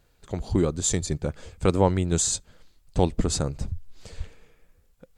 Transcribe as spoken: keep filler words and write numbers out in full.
Det kom sju, det syns inte. För att det var minus tolv procent.